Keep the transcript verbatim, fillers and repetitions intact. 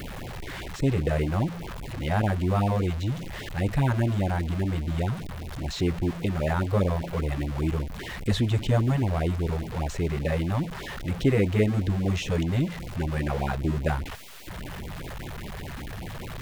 Cylinder ĩno nĩ ya rangi wa orange na ĩkahanania rangi na mĩthia na shape ĩno ya ngoro ũrĩa nĩ mũirũ. Gĩcunjĩ kĩa mwena wa igũrũ wa cylinder ĩno nĩ kĩrenge nuthu mũico-inĩ na mwena wa thutha.